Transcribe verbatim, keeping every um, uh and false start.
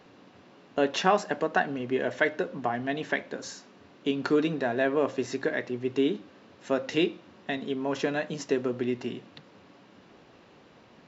A child's appetite may be affected by many factors, including their level of physical activity, fatigue, and emotional instability.